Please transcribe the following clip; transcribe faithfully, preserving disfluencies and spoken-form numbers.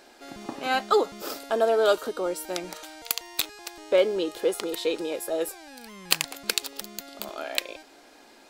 And, oh! Another little Clickers thing. Bend me, twist me, shape me, it says. Alright.